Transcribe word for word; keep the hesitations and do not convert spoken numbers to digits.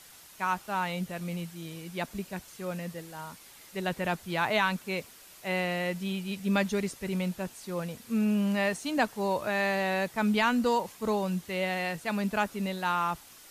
in termini di, di applicazione della, della terapia e anche eh, di, di, di maggiori sperimentazioni. Mm, eh, Sindaco, eh, cambiando fronte, eh, siamo entrati nella